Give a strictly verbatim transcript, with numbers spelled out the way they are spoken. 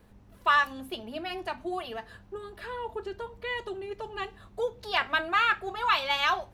ฟังสิ่งที่แม่งจะพูดอีกแล้วรวงข้าวคุณจะต้องแก้ตรงนี้ตรงนั้นกูเกลียดมันมากกูไม่ไหวแล้ว